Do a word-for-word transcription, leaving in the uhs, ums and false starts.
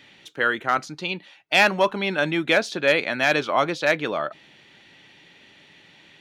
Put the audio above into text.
Perry Constantine, and welcoming a new guest today, and that is August Aguilar.